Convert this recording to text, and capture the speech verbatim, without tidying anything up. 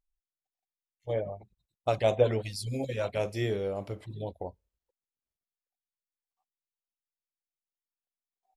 Ouais, à à regarder à l'horizon et à regarder euh, un peu plus loin, quoi.